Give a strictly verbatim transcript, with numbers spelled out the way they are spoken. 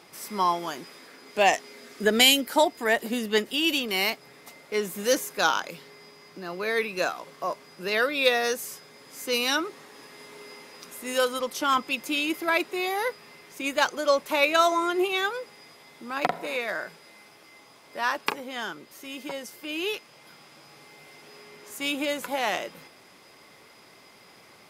small one. But the main culprit who's been eating it is this guy. Now, where'd he go? Oh, there he is. See him? See those little chompy teeth right there? See that little tail on him? Right there. That's him. See his feet? See his head?